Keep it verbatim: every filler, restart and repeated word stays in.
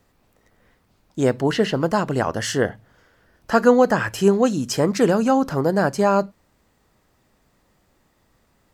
也不是什么大不了的事。他跟我打听我以前治疗腰疼的那家